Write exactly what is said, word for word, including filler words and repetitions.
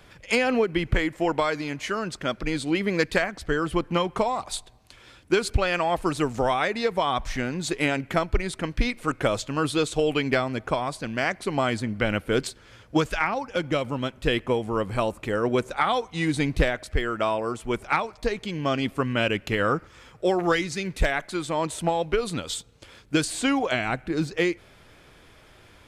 and would be paid for by the insurance companies, leaving the taxpayers with no cost. This plan offers a variety of options, and companies compete for customers, thus holding down the cost and maximizing benefits without a government takeover of health care, without using taxpayer dollars, without taking money from Medicare, or raising taxes on small business. The S U Act is a